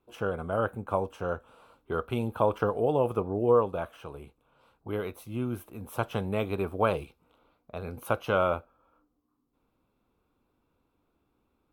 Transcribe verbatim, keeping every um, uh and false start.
culture and American culture, European culture, all over the world actually, where it's used in such a negative way and in such a